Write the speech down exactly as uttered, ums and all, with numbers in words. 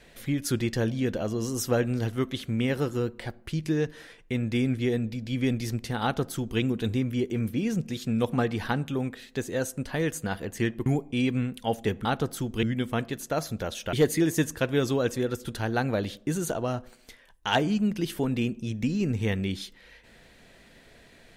viel zu detailliert. Also es ist, weil halt wirklich mehrere Kapitel, in denen wir, in die, die wir in diesem Theater zubringen und in dem wir im Wesentlichen nochmal die Handlung des ersten Teils nacherzählt bekommen, nur eben auf der Theater zubringen. Bühne fand jetzt das und das statt. Ich erzähle es jetzt gerade wieder so, als wäre das total langweilig. Ist es aber eigentlich von den Ideen her nicht.